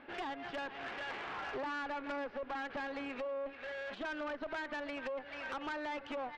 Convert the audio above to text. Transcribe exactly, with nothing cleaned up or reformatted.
Gunshot. Lord have mercy, Barton leave it. John Noise, Barton leave it. I'm like you.